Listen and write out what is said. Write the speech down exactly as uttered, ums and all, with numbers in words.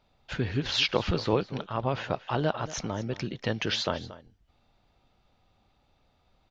Für Hilfsstoffe sollten aber für alle Arzneimittel identisch sein.